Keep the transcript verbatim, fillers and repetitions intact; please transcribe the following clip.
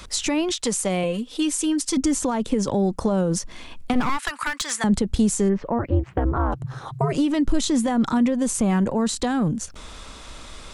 Strange to say, he seems to dislike his old clothes and often crunches them to pieces or eats them up, or even pushes them under the sand or stones.